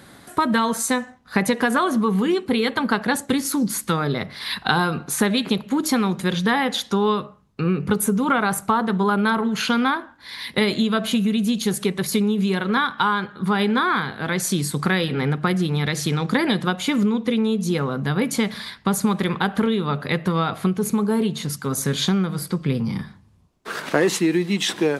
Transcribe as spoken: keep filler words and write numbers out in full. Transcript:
подался. Хотя, казалось бы, вы при этом как раз присутствовали. Советник Путина утверждает, что процедура распада была нарушена, и вообще юридически это все неверно, а война России с Украиной, нападение России на Украину, это вообще внутреннее дело. Давайте посмотрим отрывок этого фантасмагорического совершенно выступления. А если юридическое